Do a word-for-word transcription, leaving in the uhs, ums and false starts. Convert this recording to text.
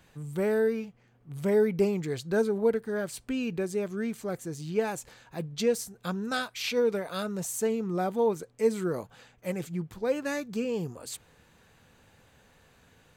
Very, very dangerous. Does a Whittaker have speed? Does he have reflexes? Yes. I just, I'm not sure they're on the same level as Israel. And if you play that game,